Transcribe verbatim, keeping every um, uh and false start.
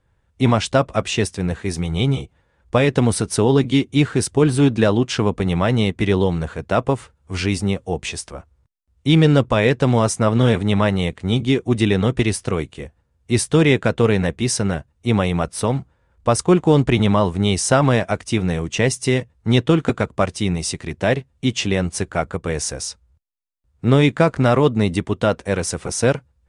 и масштаб общественных изменений, поэтому социологи их используют для лучшего понимания переломных этапов в жизни общества. Именно поэтому основное внимание книги уделено перестройке, история которой написана и моим отцом, поскольку он принимал в ней самое активное участие не только как партийный секретарь и член ЦК КПСС, но и как народный депутат эр эс эф эс эр,